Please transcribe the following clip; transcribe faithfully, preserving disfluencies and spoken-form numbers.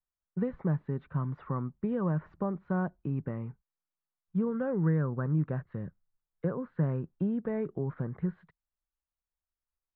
This message comes from B O F sponsor eBay. You'll know real when you get it. It'll say eBay Authenticity.